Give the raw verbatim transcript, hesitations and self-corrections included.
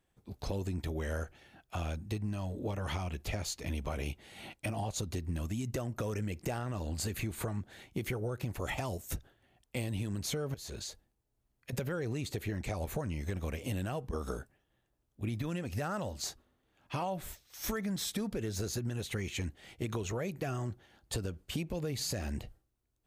clothing to wear, uh, didn't know what or how to test anybody, and also didn't know that you don't go to McDonald's if you from if you're working for health and human services. At the very least, if you're in California, you're going to go to In-N-Out Burger. What are you doing at McDonald's? How friggin' stupid is this administration? It goes right down to the people they send